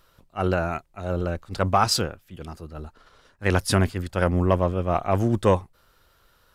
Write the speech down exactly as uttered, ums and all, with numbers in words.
al, al contrabbasso, figlio nato dalla relazione che Vittoria Mullova aveva avuto